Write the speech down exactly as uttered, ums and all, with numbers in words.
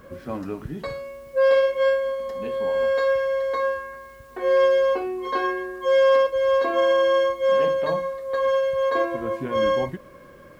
Hoe sounds ook niet? Dit gewoon. Recht toch? Sébastien, le computer.